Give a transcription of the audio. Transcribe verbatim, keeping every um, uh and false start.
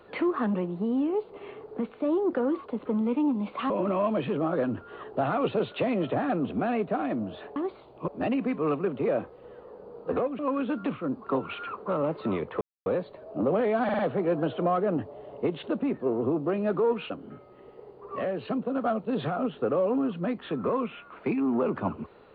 Two hundred years? The same ghost has been living in this house? Oh, no, Missus Morgan. The house has changed hands many times. House? Many people have lived here. The ghost was a different ghost. Well, that's a new twist. Well, the way I figured, Mister Morgan, it's the people who bring a ghostsome. There's something about this house that always makes a ghost feel welcome.